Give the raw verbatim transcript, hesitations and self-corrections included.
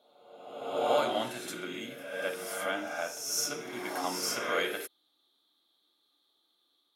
I wanted to believe that his friend had simply become separated